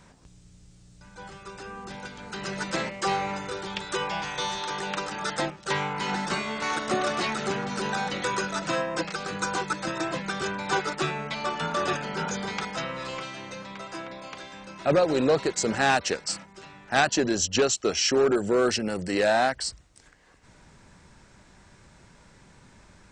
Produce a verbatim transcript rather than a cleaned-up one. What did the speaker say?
How about we look at some hatchets? Hatchet is just the shorter version of the axe.